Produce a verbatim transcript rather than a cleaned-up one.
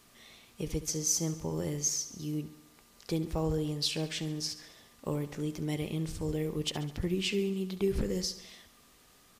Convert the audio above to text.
If it's as simple as you didn't follow the instructions or delete the meta in folder, which I'm pretty sure you need to do for this,